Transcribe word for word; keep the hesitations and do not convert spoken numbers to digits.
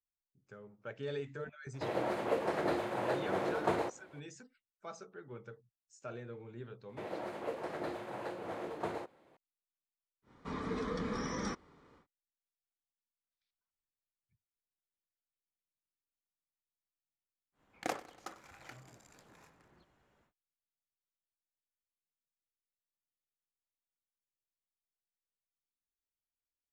Então, para quem é leitor, não existe fim. E aí eu já pensando nisso, faço a pergunta: você está lendo algum livro atualmente?